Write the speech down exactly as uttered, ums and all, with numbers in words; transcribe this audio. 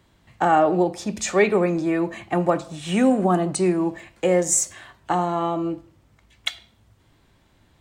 uh, will keep triggering you. And what you want to do is um,